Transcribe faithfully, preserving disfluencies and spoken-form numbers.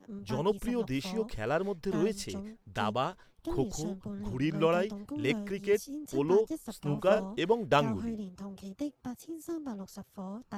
জনপ্রিয় দেশীয় খেলার মধ্যে রয়েছে দাবা, খো-খো, ঘুড়ির লড়াই, লেগ ক্রিকেট, পোলো, স্নুকার এবং ডাংগুলি।